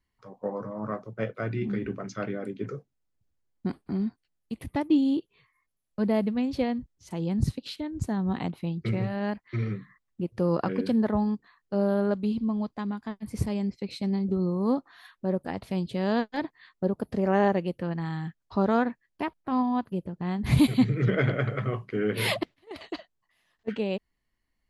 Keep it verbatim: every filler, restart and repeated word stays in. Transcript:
atau horor atau kayak tadi hmm. kehidupan sehari-hari gitu? Mm-mm. Itu tadi udah di-mention science fiction sama adventure mm-hmm. gitu. Aku cenderung uh, lebih mengutamakan si science fiction-nya dulu, baru ke adventure, baru ke thriller gitu. Nah, horor tetot gitu kan. Oke. Oke.